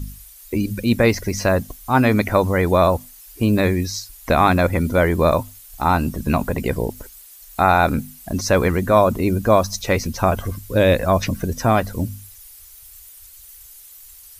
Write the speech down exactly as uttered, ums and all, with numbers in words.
he, he basically said, I know Mikel very well. He knows that I know him very well, and they're not going to give up. Um, and so in regard, in regards to chasing title, uh, Arsenal for the title,